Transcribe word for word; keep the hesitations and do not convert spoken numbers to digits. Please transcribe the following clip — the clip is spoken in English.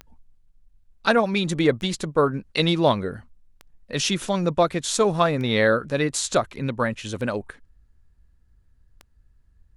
I don't mean to be a beast of burden any longer," as she flung the bucket so high in the air that it stuck in the branches of an oak.